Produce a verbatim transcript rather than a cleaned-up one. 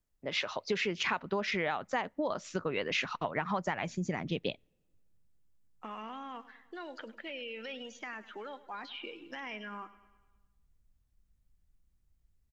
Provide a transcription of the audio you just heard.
的时候，就是差不多是要再过四个月的时候，然后再来新西兰这边。哦，那我可不可以问一下，除了滑雪以外呢？